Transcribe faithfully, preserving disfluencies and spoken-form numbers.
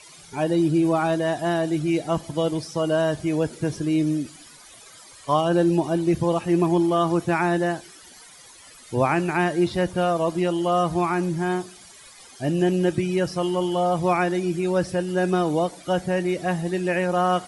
عليه وعلى آله أفضل الصلاة والتسليم. قال المؤلف رحمه الله تعالى: وعن عائشة رضي الله عنها أن النبي صلى الله عليه وسلم وقت لأهل العراق